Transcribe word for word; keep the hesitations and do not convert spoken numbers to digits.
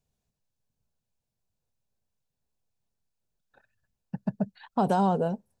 好的，好的。